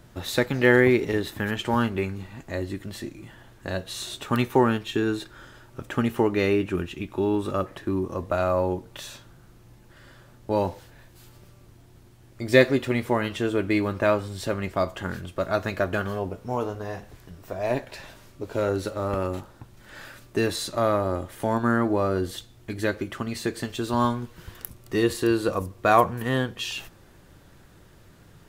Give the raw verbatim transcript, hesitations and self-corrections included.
The secondary is finished winding, as you can see. That's twenty-four inches of twenty-four gauge, which equals up to about, well, exactly twenty-four inches would be one thousand seventy-five turns, but I think I've done a little bit more than that, in fact, because uh, this uh, former was exactly twenty-six inches long. This is about an inch.